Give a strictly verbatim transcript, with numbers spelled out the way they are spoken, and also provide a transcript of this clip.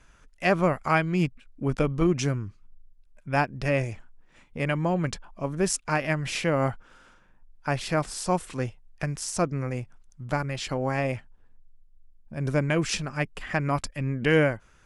ever I meet with a boojum that day, in a moment of this I am sure, I shall softly and suddenly vanish away, and the notion I cannot endure.